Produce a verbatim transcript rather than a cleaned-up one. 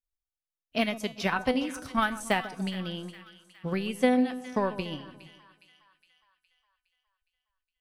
And it's a Japanese concept meaning reason for being.